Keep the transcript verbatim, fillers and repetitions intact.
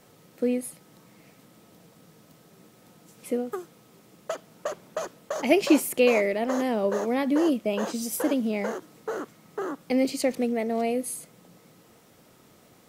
Please. See? I think she's scared. I don't know, but we're not doing anything. She's just sitting here. And then she starts making that noise.